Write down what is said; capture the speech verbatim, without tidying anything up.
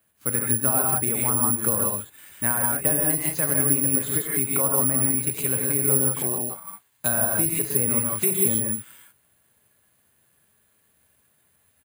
for the desire to be a one God. Now, it doesn't necessarily mean a prescriptive God from any particular theological uh, discipline or tradition,